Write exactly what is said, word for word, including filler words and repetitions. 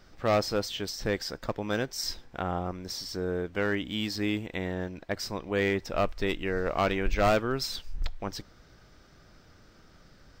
Process just takes a couple minutes. Um, this is a very easy and excellent way to update your audio drivers. Once again,